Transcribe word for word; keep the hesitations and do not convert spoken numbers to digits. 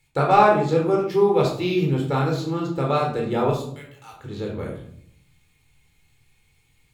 تبا ریزرویر چھُ وسطی ہندوستانَس منٛز تبا دٔریاوَس پٮ۪ٹھ اکھ ریزرویر۔